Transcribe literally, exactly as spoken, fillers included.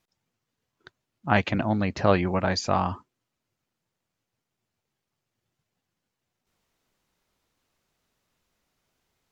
I can only tell you what I saw.